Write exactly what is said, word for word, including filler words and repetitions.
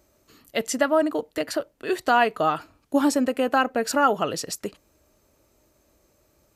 Että sitä voi niinku, tiedätkö, yhtä aikaa, kunhan sen tekee tarpeeksi rauhallisesti.